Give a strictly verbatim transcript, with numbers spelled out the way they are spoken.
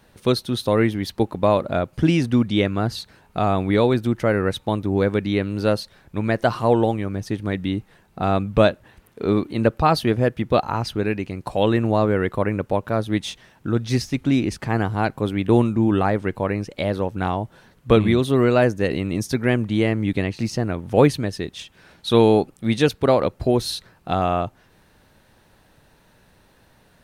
first two stories we spoke about, uh, please do D M us. Um, we always do try to respond to whoever D Ms us, no matter how long your message might be. Um, but uh, in the past, we have had people ask whether they can call in while we're recording the podcast, which logistically is kind of hard because we don't do live recordings as of now. But mm. we also realized that in Instagram D M, you can actually send a voice message. So we just put out a post uh,